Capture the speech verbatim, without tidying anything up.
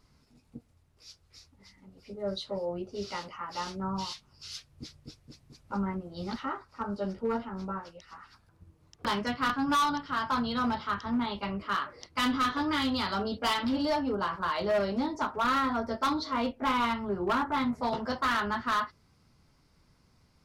อันนี้พี่เบลโชว์วิธีการทาด้านนอกประมาณอย่างนี้นะคะทำจนทั่วทั้งใบค่ะหลังจากทาข้างนอกนะคะตอนนี้เรามาทาข้างในกันค่ะการทาข้างในเนี่ยเรามีแปรงให้เลือกอยู่หลากหลายเลยเนื่องจากว่าเราจะต้องใช้แปรงหรือว่าแปรงโฟมก็ตามนะคะ